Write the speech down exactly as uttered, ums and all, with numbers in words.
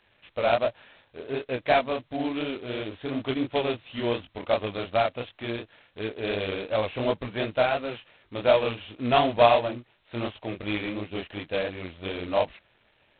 esperava, uh, acaba por uh, ser um bocadinho falacioso por causa das datas que uh, uh, elas são apresentadas, mas elas não valem se não se cumprirem os dois critérios de novos